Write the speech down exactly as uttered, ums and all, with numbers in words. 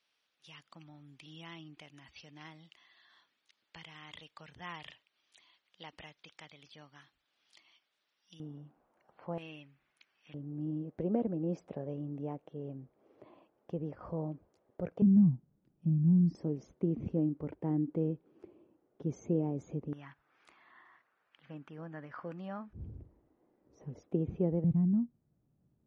ya como un día internacional para recordar la práctica del yoga. Y fue el mi primer ministro de India que, que dijo, ¿por qué no en un solsticio importante que sea ese día? El veintiuno de junio, solsticio de verano,